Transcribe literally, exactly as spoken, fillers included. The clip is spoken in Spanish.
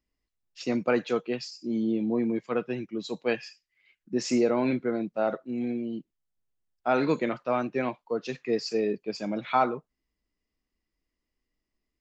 siempre hay choques y muy, muy fuertes. Incluso pues decidieron implementar un, algo que no estaba antes en los coches que se, que se llama el halo.